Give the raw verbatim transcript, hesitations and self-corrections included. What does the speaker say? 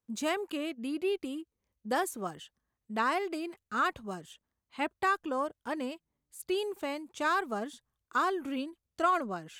જેમ કે ડીડીટી દસ વર્ષ, ડાયલ્ડિન આઠ વર્ષ, હેપ્ટાક્લોર અને સ્ટીનફેન ચાર વર્ષ, આલ્ડ્રીન ત્રણ વર્ષ.